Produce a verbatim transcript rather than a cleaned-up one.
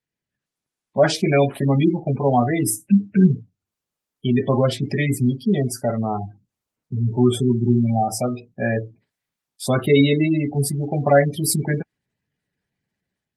Eu acho que não, porque meu amigo comprou uma vez e ele pagou acho que três mil e quinhentos, cara, na, no curso do Bruno lá, sabe? É, só que aí ele conseguiu comprar entre os cinquenta.